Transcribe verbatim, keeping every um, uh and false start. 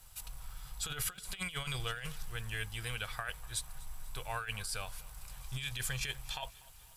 So the first thing you want to learn when you're dealing with the heart is to orient yourself. You need to differentiate pop